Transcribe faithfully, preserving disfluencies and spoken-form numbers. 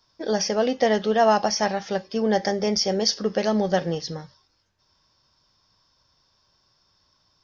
La seva literatura va passar a reflectir una tendència més propera al modernisme.